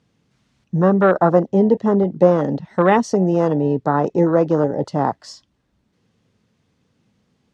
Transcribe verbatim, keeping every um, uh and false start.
Member of an independent band harassing the enemy by irregular attacks.